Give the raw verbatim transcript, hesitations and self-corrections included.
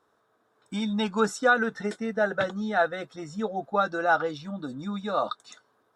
Il négocia le traité d'Albany avec les Iroquois de la région de New York.